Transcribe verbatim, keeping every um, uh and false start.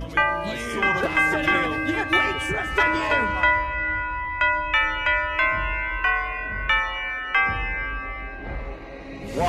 I saw that kill. Yeah, we trust in you.